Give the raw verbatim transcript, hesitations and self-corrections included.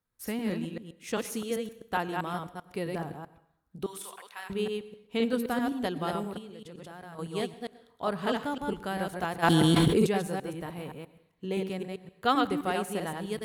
سہیل شخصیت تعلیمات کردار دو سو اٹھانوے ہندوستانی تلواروں کی لچکدار نوعیت اور ہلکا پھلکا رفتار کی اجازت دیتا ہے، لیکن کم دفاعی صلاحیت